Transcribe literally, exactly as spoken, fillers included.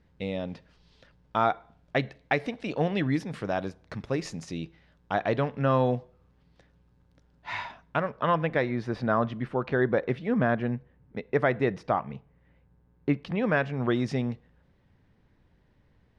And uh, I, I think the only reason for that is complacency. I, I don't know. I don't, I don't think I used this analogy before, Carrie, but if you imagine, if I did, stop me. It, can you imagine raising